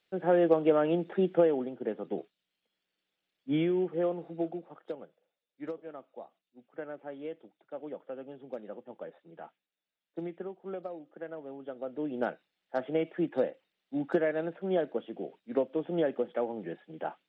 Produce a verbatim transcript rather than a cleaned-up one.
사회관계망인 트위터에 올린 글에서도 이유 회원 후보국 확정은 유럽연합과 우크라이나 사이의 독특하고 역사적인 순간이라고 평가했습니다. 드미트로 쿨레바 우크라이나 외무장관도 이날 자신의 트위터에 우크라이나는 승리할 것이고 유럽도 승리할 것이라고 강조했습니다.